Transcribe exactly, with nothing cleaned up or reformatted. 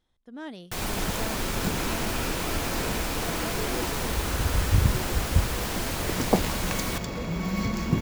The money.